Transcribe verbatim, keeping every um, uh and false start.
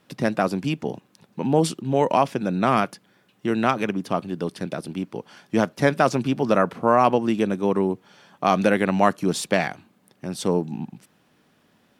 to ten thousand people. But most more often than not, you're not going to be talking to those ten thousand people. You have ten thousand people that are probably going to go to, um, that are going to mark you as spam. And so